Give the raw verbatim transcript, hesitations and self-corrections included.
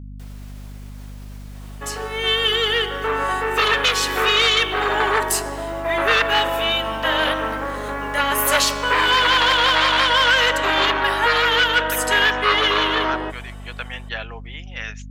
Yo también ya lo vi. Este